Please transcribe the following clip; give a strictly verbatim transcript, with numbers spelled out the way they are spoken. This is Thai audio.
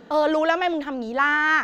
เออรู้แล้วทำไมมึงทำงี้ล่ะ